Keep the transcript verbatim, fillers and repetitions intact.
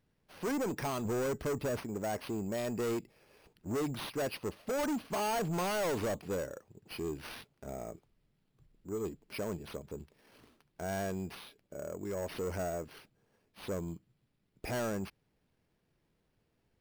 Freedom Convoy protesting the vaccine mandate. Rigs stretch for forty-five miles up there, which is uh, really showing you something. And uh, we also have some parents